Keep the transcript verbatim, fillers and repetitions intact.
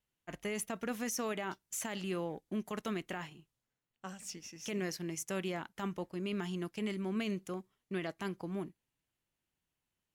parte de esta profesora salió un cortometraje. Ah, sí, sí, sí. Que no es una historia tampoco, y me imagino que en el momento no era tan común.